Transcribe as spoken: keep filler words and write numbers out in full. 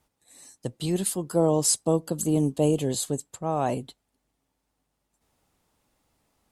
The beautiful girl spoke of the invaders with pride.